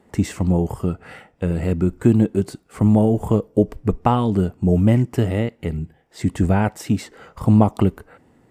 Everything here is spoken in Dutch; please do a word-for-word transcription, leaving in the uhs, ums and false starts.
vermogen uh, hebben, kunnen het vermogen op bepaalde momenten hè, en situaties gemakkelijk